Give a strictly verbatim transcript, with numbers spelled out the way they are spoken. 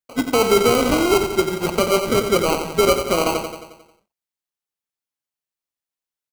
I powiedział, że nie chce widzieć pana presję na dyrektora.